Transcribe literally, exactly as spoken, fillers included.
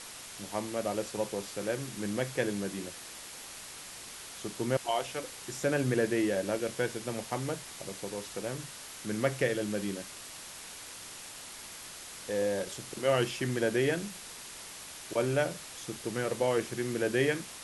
محمد عليه الصلاة والسلام من مكة للمدينة؟ ستمائة وعشرة السنة الميلادية اللي هاجر فيها سيدنا محمد عليه الصلاة والسلام من مكة إلى المدينة. آه، ستمائة وعشرين ميلاديا ولا ستمائة وأربعة وعشرين ميلاديا